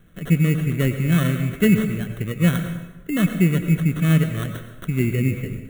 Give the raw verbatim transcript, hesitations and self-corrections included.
because most of those in Ireland don't see active at that. It must be that if you tried at night to read anything.